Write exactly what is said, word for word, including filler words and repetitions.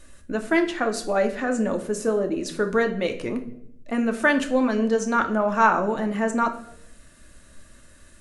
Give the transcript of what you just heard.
The French housewife has no facilities for bread making, and the French woman does not know how and has not